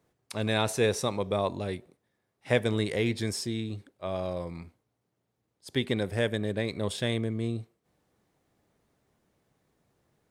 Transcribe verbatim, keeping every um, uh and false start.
and then I said something about like heavenly agency. Um, speaking of heaven, it ain't no shame in me.